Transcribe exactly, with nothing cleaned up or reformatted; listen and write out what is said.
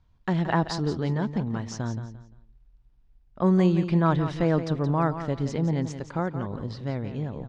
I have absolutely nothing, my son. Only you cannot have failed to remark that His Eminence the Cardinal is very ill.